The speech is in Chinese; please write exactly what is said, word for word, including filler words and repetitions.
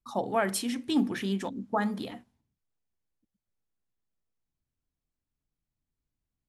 口味儿，其实并不是一种观点。